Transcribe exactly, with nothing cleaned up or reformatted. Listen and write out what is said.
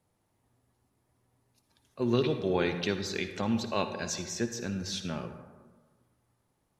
A little boy gives a thumbs up as he sits in the snow.